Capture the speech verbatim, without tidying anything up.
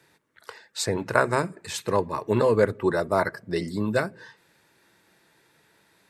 Centrada es troba una obertura d'arc de llinda.